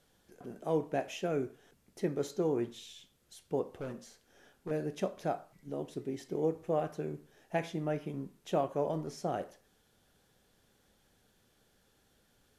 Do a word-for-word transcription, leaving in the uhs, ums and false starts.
An old batch show timber storage spot points where the chopped up logs will be stored prior to actually making charcoal on the site.